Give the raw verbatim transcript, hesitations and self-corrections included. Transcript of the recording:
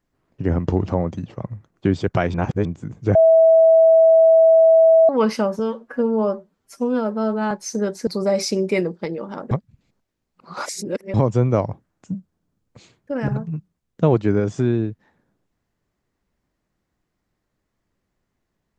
一个很普通的地方，就一些白拿的影子这样。我小时候跟我从小到大吃的次住在新店的朋友还有好吃的那种。哦，真的哦。对啊，那我觉得是